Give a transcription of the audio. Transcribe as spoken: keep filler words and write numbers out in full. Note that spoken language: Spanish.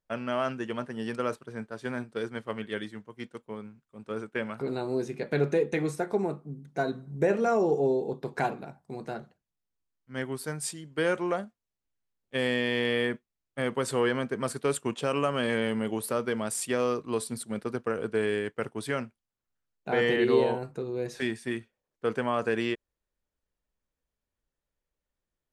en una banda y yo mantenía yendo a las presentaciones, entonces me familiaricé un poquito con, con todo ese tema. Con la música. ¿Pero te, te gusta como tal verla o, o- o tocarla como tal? Me gusta en sí verla, eh, eh, pues obviamente, más que todo escucharla, me, me gusta demasiado los instrumentos de, per- de percusión, La pero batería, todo eso. sí, sí, todo el tema batería.